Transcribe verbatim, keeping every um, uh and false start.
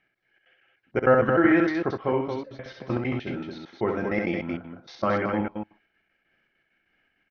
There are various proposed explanations for the name Sino.